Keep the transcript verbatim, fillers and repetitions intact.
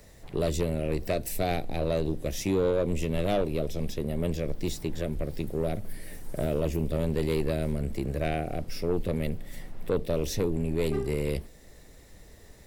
la Generalitat fa a l'educació en general i als ensenyaments artístics en particular, eh, l'Ajuntament de Lleida mantindrà absolutament tot el seu nivell de